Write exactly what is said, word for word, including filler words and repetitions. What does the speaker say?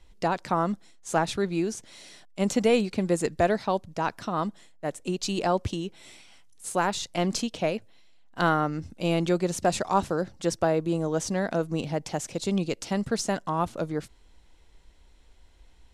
dot com slash reviews. And today you can visit betterhelp dot com, that's H E L P, slash M T K. Um, and you'll get a special offer just by being a listener of Meathead Test Kitchen. You get ten percent off of your